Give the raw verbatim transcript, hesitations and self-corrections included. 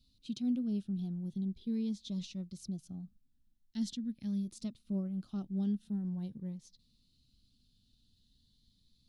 She turned away from him with an imperious gesture of dismissal. Esterbrook Elliott stepped forward and caught one firm white wrist.